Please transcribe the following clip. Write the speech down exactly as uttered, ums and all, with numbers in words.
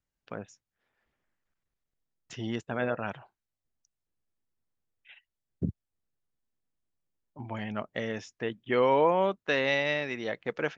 Pues sí, está medio raro. Bueno, este, yo te diría, ¿qué prefieres?